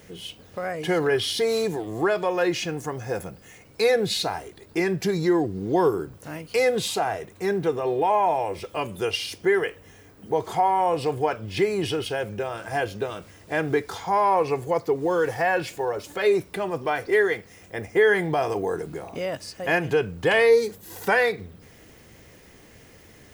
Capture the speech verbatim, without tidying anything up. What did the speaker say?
Praise. To receive revelation from heaven, insight into your Word, insight into the laws of the Spirit because of what Jesus have done, has done, and because of what the Word has for us. Faith cometh by hearing, and hearing by the Word of God. Yes. Amen. And today, thank